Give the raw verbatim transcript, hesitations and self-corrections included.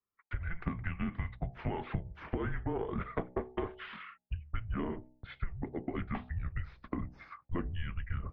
den Hintern gerettet und zwar schon zweimal. Ich bin ja Stimmenarbeiter, wie ihr wisst, als Langjährige.